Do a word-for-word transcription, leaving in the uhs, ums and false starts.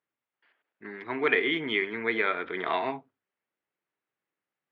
Ừm, hông có để ý nhiều nhưng bây giờ tụi nhỏ